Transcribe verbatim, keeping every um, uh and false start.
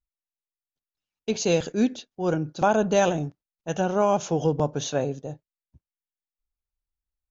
Ik seach út oer in twarre delling dêr't in rôfûgel boppe sweefde.